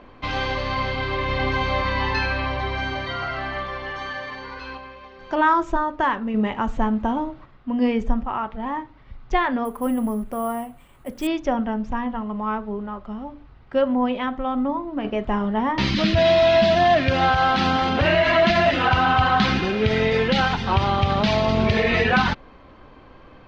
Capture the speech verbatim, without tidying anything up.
กล่าวสาวตามีแม่อาสามเต้ามึงเงยสัมผัสระจ้าโนคุยหนุ่มตัวจีจอนรำไส้รองละมอยบุญนก็เกิดมวยอัปลอนุ่งไม่แก่เต่าระมึงเงยระเงยระมึงเงยระ